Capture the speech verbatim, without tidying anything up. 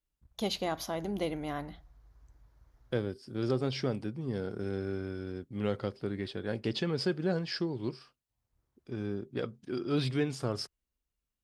Keşke yapsaydım derim yani. Evet ve zaten şu an dedin ya e, mülakatları geçer. Yani geçemese bile hani şu olur. E, ya özgüveni sarsılır.